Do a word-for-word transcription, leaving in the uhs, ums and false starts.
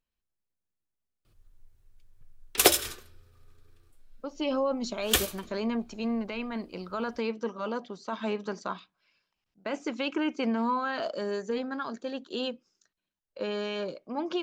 بصي، هو مش عادي، احنا خلينا متفقين ان دايما الغلط هيفضل غلط والصح هيفضل صح. بس فكرة ان هو آه، زي ما انا قلتلك ايه، آه، ممكن